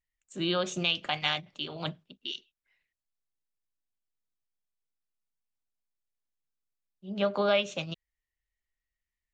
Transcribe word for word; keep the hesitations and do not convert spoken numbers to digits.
通用しないかなって思ってて。電力会社ね。